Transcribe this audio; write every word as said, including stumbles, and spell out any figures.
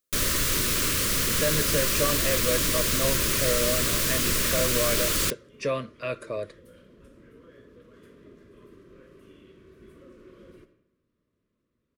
Senator John Edwards of North Carolina and his co-writer John Urquhart.